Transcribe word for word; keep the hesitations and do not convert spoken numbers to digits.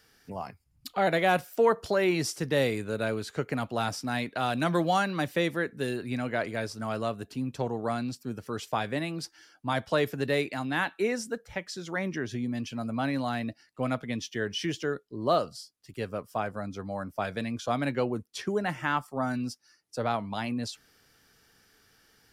line. All right, I got four plays today that I was cooking up last night. Uh, number one, my favorite, the you know, got you guys know I love the team total runs through the first five innings. My play for the day on that is the Texas Rangers, who you mentioned on the money line, going up against Jared Schuster. Loves to give up five runs or more in five innings, so I'm going to go with two and a half runs. It's about minus